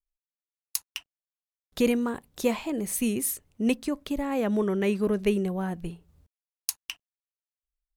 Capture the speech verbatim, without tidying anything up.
Kĩrĩma kĩa Henesys nĩkĩo kĩraya mũno na igũrũ thĩinĩ wa thĩ.